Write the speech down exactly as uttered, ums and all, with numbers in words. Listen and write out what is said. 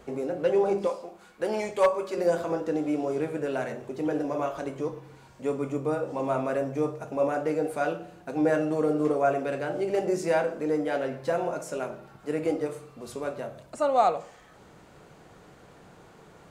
bi nag dañu may topp dañu ñuy topp ci li nga xamante ni bii mooy revue de l'arène ku ci mel ni Mama Khady Diop Diop Juba Mama Marème Diop ak Mama Degen Fall ak mère Ndoura Ndoura Wali Mbergane ñu ngi leen di ziar di leen ñaanal jàmm ak salaam jërë ngeen jëf bu suba ak jàmm. Assane Waalo